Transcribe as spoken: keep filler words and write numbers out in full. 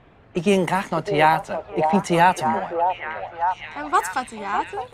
Ik ging graag naar theater. Ik vind theater mooi. En wat voor theater?